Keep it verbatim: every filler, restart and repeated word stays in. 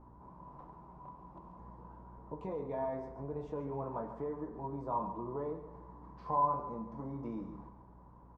Okay guys, I'm going to show you one of my favorite movies on Blu-ray, Tron in three D.